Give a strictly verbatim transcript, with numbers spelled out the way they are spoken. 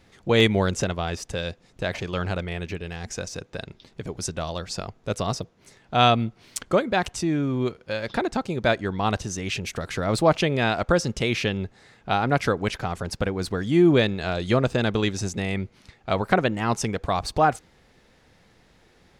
way more incentivized to to actually learn how to manage it and access it than if it was a dollar. So that's awesome. Um, going back to uh, kind of talking about your monetization structure, I was watching uh, a presentation, uh, I'm not sure at which conference, but it was where you and uh, Jonathan, I believe is his name, uh, were kind of announcing the Props platform.